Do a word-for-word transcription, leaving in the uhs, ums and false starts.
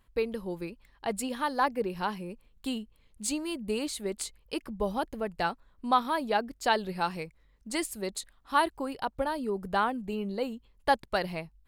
ਪਿੰਡ ਹੋਵੇ, ਅਜਿਹਾ ਲੱਗ ਰਿਹਾ ਹੈ ਕਿ ਜਿਵੇਂ ਦੇਸ਼ ਵਿੱਚ ਇੱਕ ਬਹੁਤ ਵੱਡਾ ਮਹਾਯੱਗ ਚੱਲ ਰਿਹਾ ਹੈ, ਜਿਸ ਵਿੱਚ ਹਰ ਕੋਈ ਆਪਣਾ ਯੋਗਦਾਨ ਦੇਣ ਲਈ ਤਤਪਰ ਹੈ।